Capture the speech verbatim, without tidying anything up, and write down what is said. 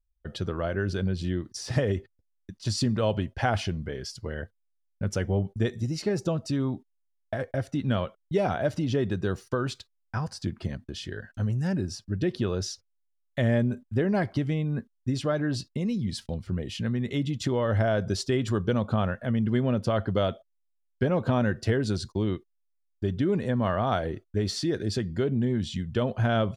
to the writers. And as you say, it just seemed to all be passion based, where it's like, well, they, these guys don't do F D. No, yeah, F D J did their first altitude camp this year. I mean, that is ridiculous. And they're not giving these riders any useful information. I mean, A G two R had the stage where Ben O'Connor, I mean, do we want to talk about Ben O'Connor tears his glute? They do an M R I. They see it. They say, good news. You don't have